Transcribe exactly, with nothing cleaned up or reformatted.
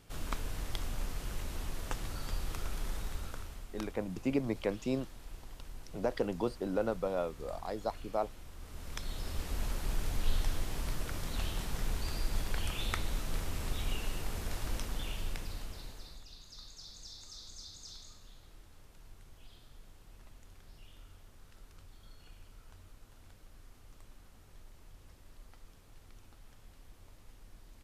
اللي كانت بتيجي من الكانتين، ده كان الجزء اللي انا ب... عايز احكي بقى.